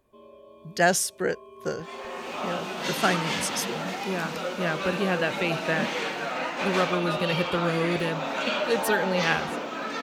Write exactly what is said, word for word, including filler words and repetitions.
desperate the you know, the finances were. Yeah, yeah, but he had that faith that the rubber was going to hit the road, and it certainly has.